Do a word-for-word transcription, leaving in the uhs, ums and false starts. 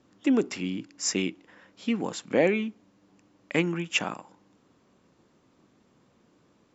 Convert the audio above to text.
Timothy said he was very angry child